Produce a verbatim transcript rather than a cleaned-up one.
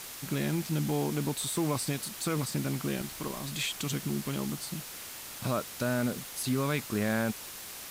klient, nebo, nebo co jsou vlastně, co, co je vlastně ten klient pro vás, když to řeknu úplně obecně? Hele, ten cílový klient